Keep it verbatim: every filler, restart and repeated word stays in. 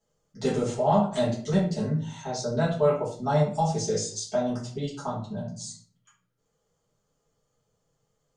DeBevois and Plimpton has a network of nine offices spanning three continents.